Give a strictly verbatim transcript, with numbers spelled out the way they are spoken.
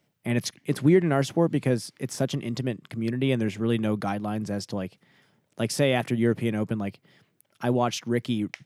And it's it's weird in our sport because it's such an intimate community and there's really no guidelines as to like, like say after European Open, like I watched Ricky